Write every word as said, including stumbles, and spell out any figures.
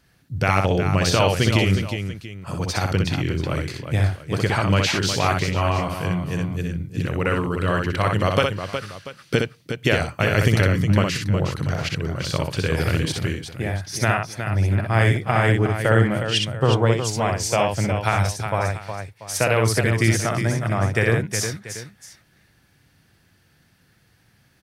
battle myself, thinking, thinking oh, what's happened to you? Like, like yeah, look at how much you're slacking off in, in, in you know whatever regard you're talking about. But but but, but yeah, I, I think I'm much more compassionate with myself today than I used to be. Yeah, it's not. I mean, I I would very much berate myself in the past if I said I was going to do something and I didn't.